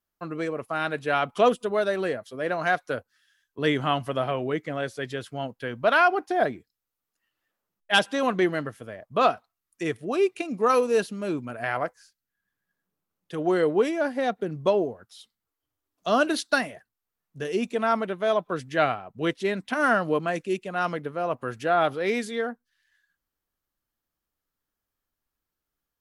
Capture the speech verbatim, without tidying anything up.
them to be able to find a job close to where they live, so they don't have to leave home for the whole week unless they just want to. But I would tell you, I still want to be remembered for that. But if we can grow this movement, Alex, to where we are helping boards understand the economic developer's job, which in turn will make economic developers' jobs easier,